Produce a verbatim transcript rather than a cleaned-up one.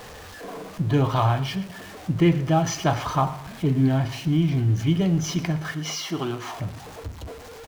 De rage, Devdas la frappe et lui inflige une vilaine cicatrice sur le front.